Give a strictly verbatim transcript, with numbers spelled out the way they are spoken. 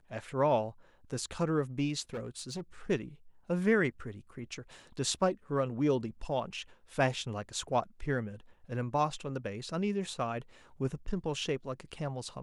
After all, this cutter of bees' throats is a pretty, a very pretty creature, despite her unwieldy paunch, fashioned like a squat pyramid, and embossed on the base, on either side, with a pimple shaped like a camel's hump.